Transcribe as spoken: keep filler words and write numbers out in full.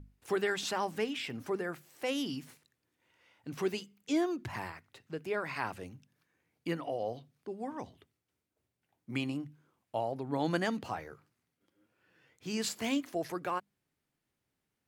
for their salvation, for their faith, and for the impact that they are having in all the world, meaning all the Roman Empire. He is thankful for God.